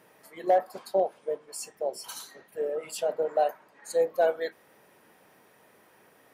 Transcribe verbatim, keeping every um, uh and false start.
We like to talk when we sit also with uh, each other, like same time with